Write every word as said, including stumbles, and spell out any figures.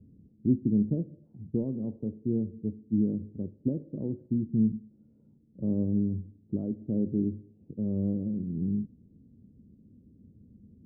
wichtigen Tests sorgen auch dafür, dass wir Red Flags ausschließen. Ähm, gleichzeitig ähm,